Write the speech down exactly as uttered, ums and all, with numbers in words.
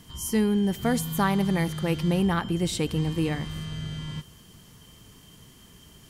Soon, the first sign of an earthquake may not be the shaking of the earth.